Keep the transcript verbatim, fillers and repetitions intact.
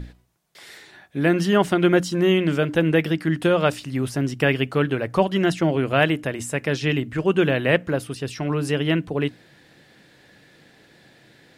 Lundi, en fin de matinée, une vingtaine d'agriculteurs affiliés au syndicat agricole de la coordination rurale est allé saccager les bureaux de la L E P, l'association lozérienne pour les